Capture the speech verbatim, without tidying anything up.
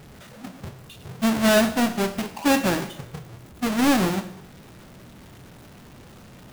It was as if it quivered. The room